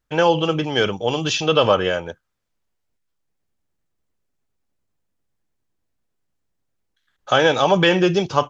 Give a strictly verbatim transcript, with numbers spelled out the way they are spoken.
ne olduğunu bilmiyorum. Onun dışında da var yani. Aynen ama benim dediğim tat